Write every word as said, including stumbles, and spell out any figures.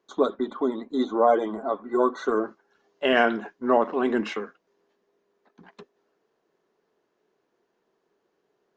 split between East Riding of Yorkshire and North Lincolnshire.